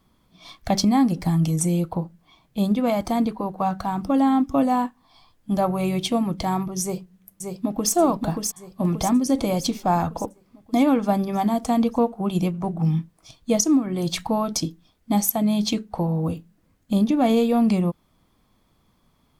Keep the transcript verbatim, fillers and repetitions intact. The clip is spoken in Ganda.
Kati nange kangezeeko. Enjuba yatandika okwaka mpola mpola nga bweyokya omutambuze. Mu kusooka omutambuze teyakifaako, naye oluvannyuma n'atandika okuwulira ebbugumu. Yasumulula ekikooti n'assa n'ekikkoowe. Enjuba yeeyongera